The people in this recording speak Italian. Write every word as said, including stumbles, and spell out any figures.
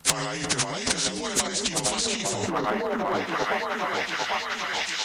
Fa la hit, fa la hit, se muore fa schifo, fa schifo.